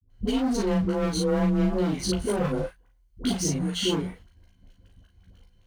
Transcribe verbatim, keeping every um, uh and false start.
The incident was one minutes before, 毕竟是